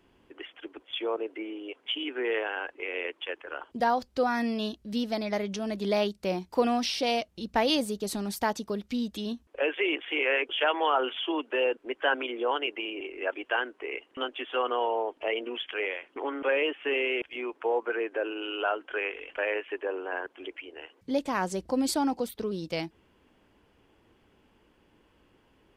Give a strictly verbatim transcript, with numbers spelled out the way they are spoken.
distribuzione di cibi eccetera. Da otto anni vive nella regione di Leyte. Conosce i paesi che sono stati colpiti? Eh sì, sì, eh, siamo al sud, eh, metà milioni di abitanti, non ci sono eh, industrie. Un paese più povero dell'altro paese delle Filippine. Le case come sono costruite?